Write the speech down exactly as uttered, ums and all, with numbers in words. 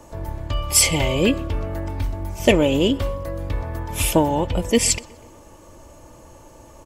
two, three, four of the